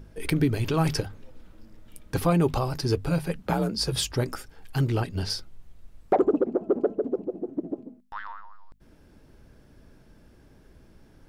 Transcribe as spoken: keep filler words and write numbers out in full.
it can be made lighter. The final part is a perfect balance of strength and lightness.